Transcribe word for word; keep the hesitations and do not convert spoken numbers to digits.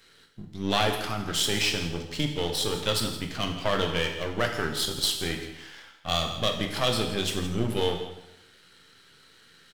live conversation with people, so it doesn't become part of a, a record, so to speak. Uh, but because of his removal,